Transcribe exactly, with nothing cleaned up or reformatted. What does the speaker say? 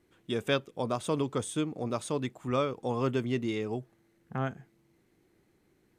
Il a fait, on en ressort nos costumes, on en ressort des couleurs, on redevient des héros. Ouais.